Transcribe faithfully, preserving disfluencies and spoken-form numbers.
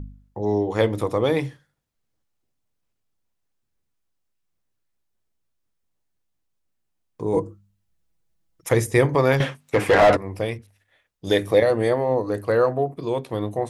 O Hamilton também? O- Faz tempo, né? Que a Ferrari não tem. Leclerc mesmo, Leclerc é um bom piloto, mas não